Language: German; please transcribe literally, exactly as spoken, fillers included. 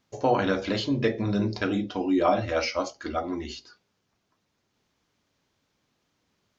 Der Aufbau einer flächendeckenden Territorialherrschaft gelang nicht.